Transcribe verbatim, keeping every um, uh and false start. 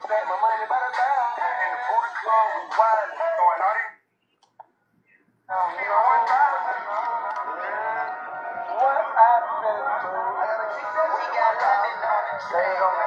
My money by the time in the booty club with wine, throwing all these. You know what time? What I've been through. I gotta keep that. He got London on it.